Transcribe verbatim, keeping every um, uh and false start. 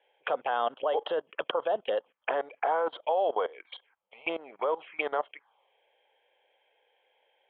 compound, like to prevent it. And as always, being wealthy enough to